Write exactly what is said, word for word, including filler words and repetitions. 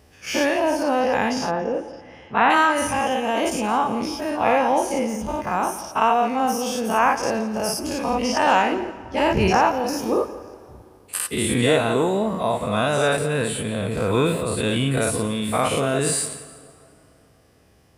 Schön, dass du heute einschaltest. Mein Name ist Katharina Rettinger und ich bin euer Host in diesem Podcast. Aber wie man so schön sagt, das Gute kommt nicht allein. Ja, Peter, wo bist du? Ich bin ja, hallo, auch von meiner Seite. Ich bin ja Peter Röth aus Berlin, Gastronomie-Fachjournalist.